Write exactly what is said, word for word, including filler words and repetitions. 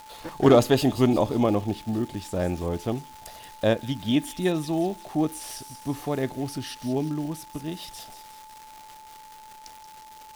oder aus welchen Gründen auch immer noch nicht möglich sein sollte. Äh, wie geht's dir so, kurz bevor der große Sturm losbricht?